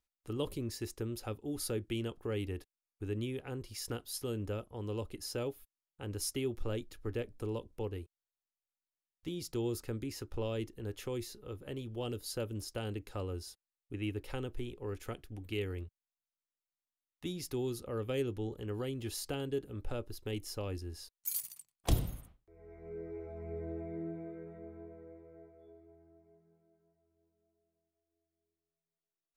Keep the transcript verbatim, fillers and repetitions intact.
The locking systems have also been upgraded, with a new anti-snap cylinder on the lock itself and a steel plate to protect the lock body. These doors can be supplied in a choice of any one of seven standard colours, with either canopy or retractable gearing. These doors are available in a range of standard and purpose-made sizes.